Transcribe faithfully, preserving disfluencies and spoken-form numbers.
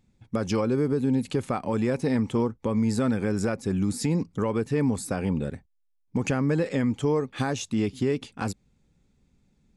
و جالبه بدونید که فعالیت امتور با میزان غلظت لوسین رابطه مستقیم داره. مکمل امتور هشت یک یک از